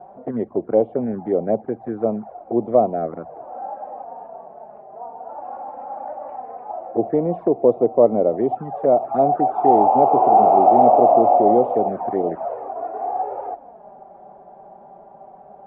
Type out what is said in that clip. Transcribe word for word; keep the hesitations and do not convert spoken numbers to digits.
tim je Kuprešanin bio neprecizan u dva navrata. U finišu, posle kornera Višnjića, Antić je iz neposredne blizine propustio još jednu priliku.